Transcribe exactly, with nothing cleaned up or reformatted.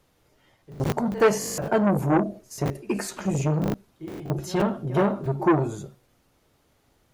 Elle conteste à nouveau cette exclusion et obtient gain de cause.